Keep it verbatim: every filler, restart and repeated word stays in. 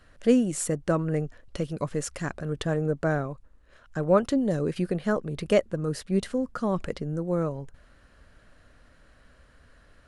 "Please," said Thumbling, taking off his cap and returning the bow, "I want to know if you can help me to get the most beautiful carpet in the world."